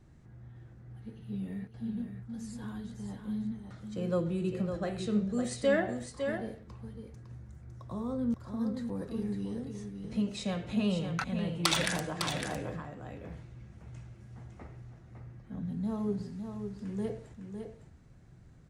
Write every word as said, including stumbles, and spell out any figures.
Put it here, kind of massage that in. J Lo Beauty Complexion Booster. Booster. Put it all in contour areas. Pink champagne, and I use it as a highlighter. Highlighter. On the nose, nose, lip, lip.